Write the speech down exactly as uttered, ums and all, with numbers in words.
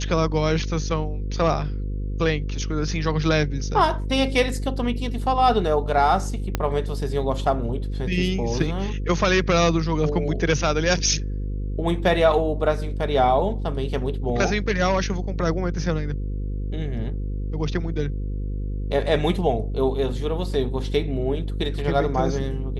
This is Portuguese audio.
que ela gosta são, sei lá, Clank, as coisas assim, jogos leves. Sabe? Ah, tem aqueles que eu também tinha te falado, né? O Grace, que provavelmente vocês iam gostar muito. Sim, sim. Eu falei pra ela do jogo, ela ficou o... muito interessada, aliás. O, Imperial, o Brasil Imperial também, que é muito bom. O Brasil Imperial, acho que eu vou comprar algum momento esse ano ainda. Uhum. Eu gostei muito dele. É, é muito bom, eu, eu juro a você, eu gostei muito, queria ter jogado mais. Mas...